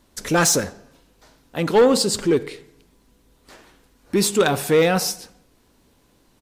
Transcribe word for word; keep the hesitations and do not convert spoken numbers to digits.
Klasse, ein großes Glück, bis du erfährst,